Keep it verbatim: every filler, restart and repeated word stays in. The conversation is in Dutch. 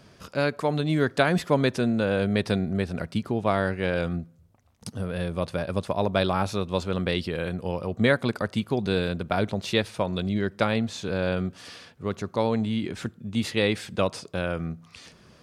uh, kwam de New York Times kwam met een, uh, met een, met een artikel waar... Uh, Uh, wat, wij, wat we allebei lazen, dat was wel een beetje een opmerkelijk artikel. De, de buitenlandchef van de New York Times, um, Roger Cohen, die, die schreef dat... Um,